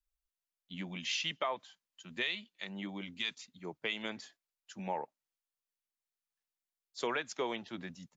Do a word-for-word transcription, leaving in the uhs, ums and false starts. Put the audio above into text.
you will ship out today and you will get your payment tomorrow. So let's go into the details.